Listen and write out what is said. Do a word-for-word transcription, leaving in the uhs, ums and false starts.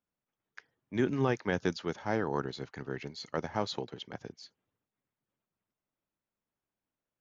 Newton-like methods with higher orders of convergence are the Householder's methods.